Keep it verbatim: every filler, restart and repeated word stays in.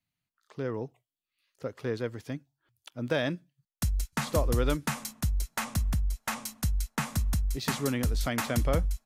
clear all. That clears everything. And then start the rhythm. This is running at the same tempo.